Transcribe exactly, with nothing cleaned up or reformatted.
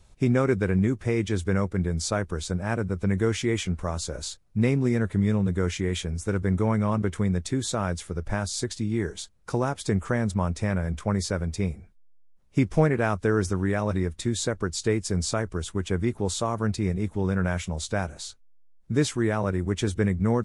He noted that a new page has been opened in Cyprus and added that the negotiation process, namely intercommunal negotiations that have been going on between the two sides for the past sixty years, collapsed in Crans-Montana in twenty seventeen. He pointed out there is the reality of two separate states in Cyprus which have equal sovereignty and equal international status. This reality, which has been ignored